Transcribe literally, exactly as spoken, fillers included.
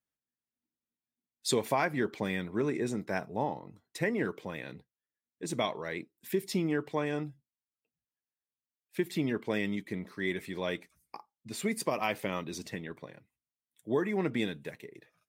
So a five-year plan really isn't that long. ten-year plan is about right. fifteen-year plan, fifteen-year plan you can create if you like. The sweet spot I found is a ten-year plan. Where do you want to be in a decade?